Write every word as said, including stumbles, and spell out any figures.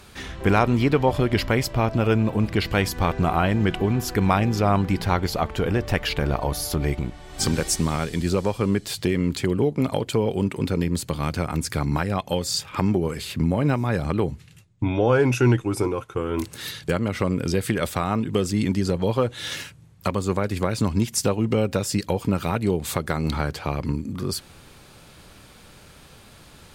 Wir laden jede Woche Gesprächspartnerinnen und Gesprächspartner ein, mit uns gemeinsam die tagesaktuelle Textstelle auszulegen. Zum letzten Mal in dieser Woche mit dem Theologen, Autor und Unternehmensberater Ansgar Meyer aus Hamburg. Moin, Herr Meyer, hallo. Moin, schöne Grüße nach Köln. Wir haben ja schon sehr viel erfahren über Sie in dieser Woche, aber soweit ich weiß noch nichts darüber, dass Sie auch eine Radio-Vergangenheit haben. Das